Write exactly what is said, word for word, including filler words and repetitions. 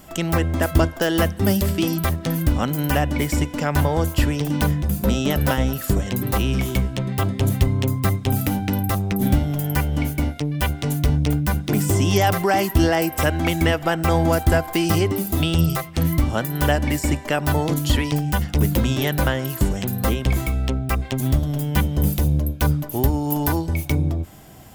With the bottle at my feet, under the sycamore tree, me and my friend here. Mm. Me see a bright light and me never know what a fi hit me. Under the sycamore tree, with me and my friend here.